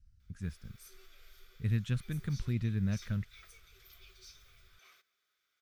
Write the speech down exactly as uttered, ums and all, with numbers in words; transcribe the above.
existence. It had just been completed in that country.